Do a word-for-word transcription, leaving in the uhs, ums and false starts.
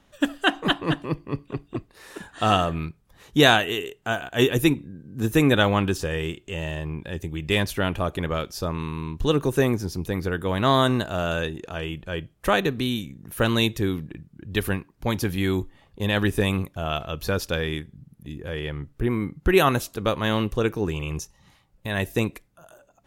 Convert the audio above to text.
um, yeah, it, I, I think the thing that I wanted to say, and I think we danced around talking about some political things and some things that are going on. Uh, I, I try to be friendly to different points of view in everything. Uh, obsessed, I I am pretty pretty honest about my own political leanings, and I think